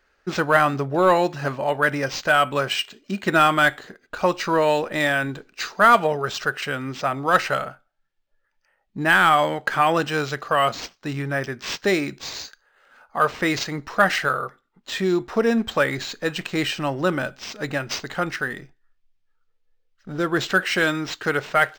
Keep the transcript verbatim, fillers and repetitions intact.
around the world have already established economic, cultural, and travel restrictions on Russia. Now, colleges across the United States are facing pressure to put in place educational limits against the country. The restrictions could affect